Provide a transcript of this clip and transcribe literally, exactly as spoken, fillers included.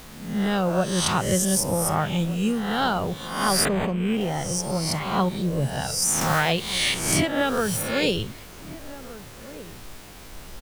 know what your top business goals are, and you know how social media is going to help you with those. All right. Tip number three.